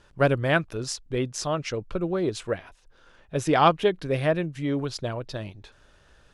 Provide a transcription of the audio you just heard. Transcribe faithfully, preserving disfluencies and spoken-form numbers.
Rhadamanthus bade Sancho put away his wrath, as the object they had in view was now attained.